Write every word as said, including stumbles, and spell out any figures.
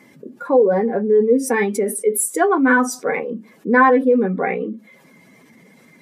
colon of the New Scientist, it's still a mouse brain, not a human brain.